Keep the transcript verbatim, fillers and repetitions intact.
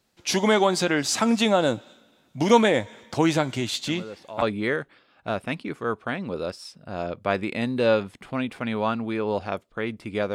죽음의 권세를 상징하는 무덤에 더 이상 계시지 all year. Uh, thank you for praying with us. Uh, by the end of twenty twenty-one, we will have prayed together